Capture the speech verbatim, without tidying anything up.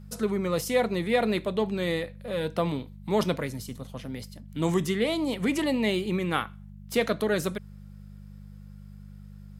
милостливый, милосердный, верный и подобные э, тому. Можно произносить в отхожем месте. Но выделение, выделенные имена, те, которые запрещены,